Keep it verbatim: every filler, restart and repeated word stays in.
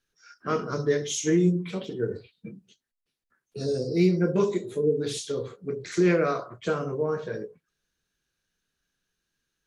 and, and the extreme category. Uh, even a bucket full of this stuff would clear out the town of Whitehaven.